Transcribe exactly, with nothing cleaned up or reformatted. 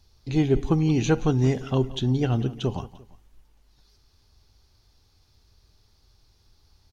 Il est le premier Japonais à obtenir un doctorat.